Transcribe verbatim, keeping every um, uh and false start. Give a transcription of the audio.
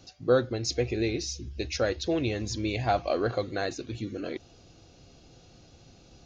Bergman speculates the Tritonians may have a recognizable humanoid.